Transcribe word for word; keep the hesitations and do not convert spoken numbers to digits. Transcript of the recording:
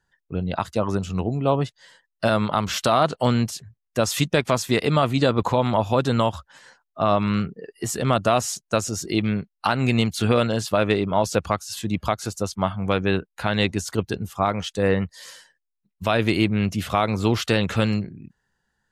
oder nee, acht Jahre sind schon rum, glaube ich, ähm, am Start. Und das Feedback, was wir immer wieder bekommen, auch heute noch, ähm, ist immer das, dass es eben angenehm zu hören ist, weil wir eben aus der Praxis für die Praxis das machen, weil wir keine geskripteten Fragen stellen, weil wir eben die Fragen so stellen können,